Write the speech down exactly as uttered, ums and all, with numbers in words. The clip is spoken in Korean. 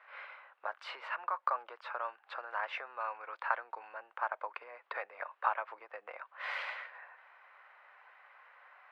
마치 삼각관계처럼 저는 아쉬운 마음으로 다른 곳만 바라보게 되네요. 바라보게 되네요.